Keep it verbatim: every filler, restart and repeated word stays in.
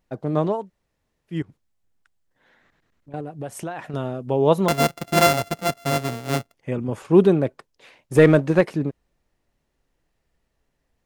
كنا نقعد فيهم. لا لا، بس لا احنا بوظنا حوار كتير على فكرة بسبب إن إيه؟ هي المفروض انك زي ما اديتك الم-